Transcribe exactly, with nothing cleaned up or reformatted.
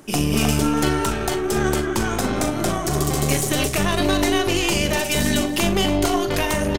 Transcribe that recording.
Y es el karma de la vida, bien lo que me toca.